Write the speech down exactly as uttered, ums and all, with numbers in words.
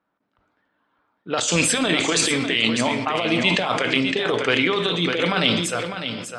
L'assunzione di questo impegno ha validità per l'intero periodo di permanenza.